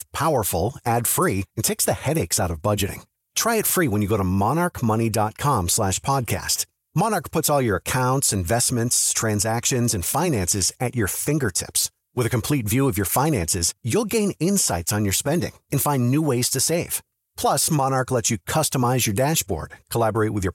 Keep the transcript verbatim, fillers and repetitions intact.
Powerful, ad-free, and takes the headaches out of budgeting. Try it free when you go to monarchmoney.com slash podcast. Monarch puts all your accounts, investments, transactions, and finances at your fingertips. With a complete view of your finances, you'll gain insights on your spending and find new ways to save. Plus, Monarch lets you customize your dashboard, collaborate with your